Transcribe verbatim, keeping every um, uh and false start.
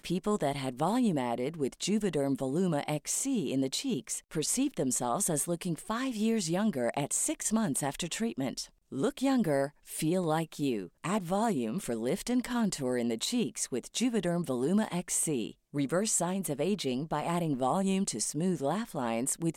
People that had volume added with Juvederm Voluma X C in the cheeks perceived themselves as looking five years younger at six months after treatment. Look younger, feel like you. Add volume for lift and contour in the cheeks with Juvederm Voluma X C. Reverse signs of aging by adding volume to smooth laugh lines with